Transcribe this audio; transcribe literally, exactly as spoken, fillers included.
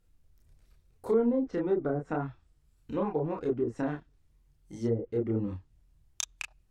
Koro ne teme baasa no mbɔ ho aduasa yɛ aduonu.